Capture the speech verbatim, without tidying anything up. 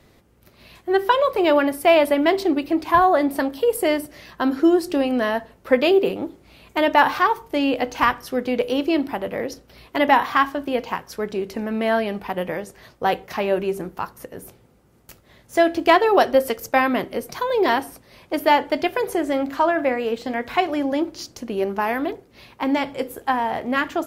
And the final thing I want to say, as I mentioned, we can tell in some cases um, who's doing the predating, and about half the attacks were due to avian predators, and about half of the attacks were due to mammalian predators like coyotes and foxes. So together what this experiment is telling us is that the differences in color variation are tightly linked to the environment, and that it's a natural